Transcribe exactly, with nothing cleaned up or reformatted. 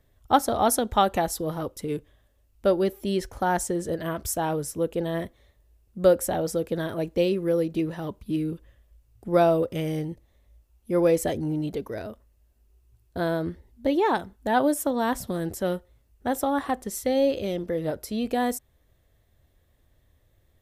Also, also podcasts will help too. But with these classes and apps that I was looking at, books I was looking at, like they really do help you grow in your ways that you need to grow. Um, but yeah, that was the last one. So that's all I had to say and bring up to you guys.